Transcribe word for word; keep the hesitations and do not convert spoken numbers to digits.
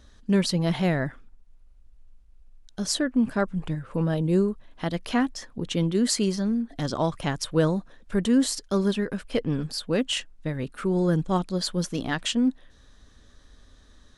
nursing a hare. A certain carpenter whom I knew had a cat which in due season, as all cats will, produced a litter of kittens, which, very cruel and thoughtless was the action,